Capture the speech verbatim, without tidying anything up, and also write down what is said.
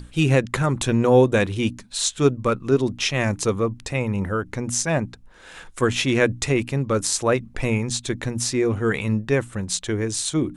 He had come to know that he stood but little chance of obtaining her consent, for she had taken but slight pains to conceal her indifference to his suit.